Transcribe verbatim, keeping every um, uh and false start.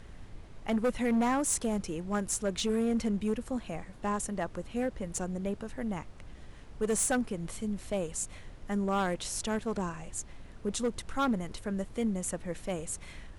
And with her now scanty, once luxuriant and beautiful hair fastened up with hairpins on the nape of her neck, with a sunken, thin face, and large, startled eyes, which looked prominent from the thinness of her face,